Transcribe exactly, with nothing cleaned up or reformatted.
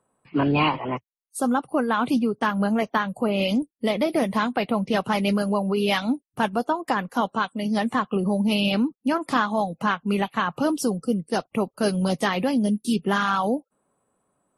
มันยากนะสำหรับคนลาวที่อยู่ต่างเมืองและต่างแขวงและได้เดินทางไปท่องเที่ยวภายในเมืองวังเวียงผัดบ่ต้องการเข้าพักในเฮือนพักหรือโรงแรมย้อนค่าห้องพักมีราคาเพิ่มสูงขึ้นเกือบทบครึ่งเมื่อจ่ายด้วยเงินกีบลาว